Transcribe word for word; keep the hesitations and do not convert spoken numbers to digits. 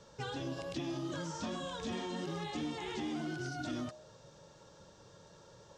do do do do do.